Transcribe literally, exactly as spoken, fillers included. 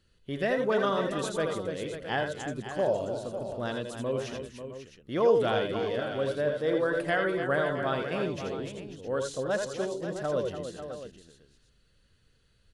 He then went on to speculate as to the cause of the planet's motion. The old idea was that they were carried round by angels or celestial intelligences.